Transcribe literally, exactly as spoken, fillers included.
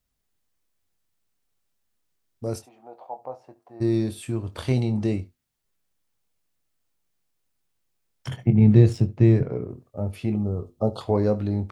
Bah, si je me trompe pas, c'était sur Training Day. Training Day, c'était euh, un film incroyable et une